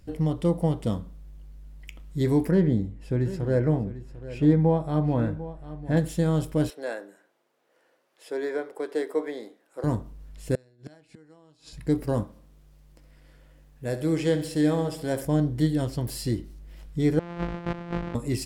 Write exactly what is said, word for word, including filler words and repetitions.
Moto content. Il vous prévit, celui serait long, chez moi à moins, une séance par semaine. Celui va me côté commis, rond, c'est l'assurance que prend. La douzième séance, la femme dit en son psy. Il